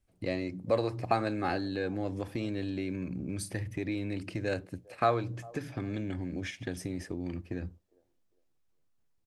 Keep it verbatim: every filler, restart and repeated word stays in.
يعني برضو تتعامل مع الموظفين اللي م- مستهترين الكذا، تحاول تتفهم منهم وش جالسين يسوون وكذا.